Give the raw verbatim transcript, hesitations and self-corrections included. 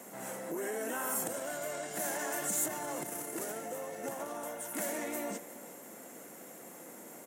When I heard that sound, when the walls came